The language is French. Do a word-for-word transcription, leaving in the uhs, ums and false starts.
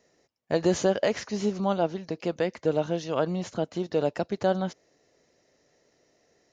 Elle dessert exclusivement la ville de Québec de la région administrative de la Capitale-Nationale.